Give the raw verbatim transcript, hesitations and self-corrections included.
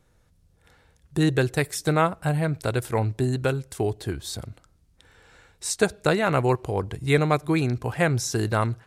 Bibeltexterna är hämtade från Bibel tvåtusen. Stötta gärna vår podd genom att gå in på hemsidan